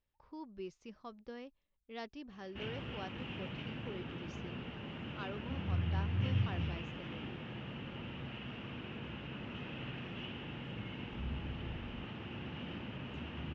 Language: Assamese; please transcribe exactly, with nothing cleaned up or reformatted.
খুব বেছি শব্দই ৰাতি ভালদৰে শুৱাটো কঠিন কৰি তুলিছিল আৰু মই হতাশ হৈ সাৰ পাইছিলোঁ।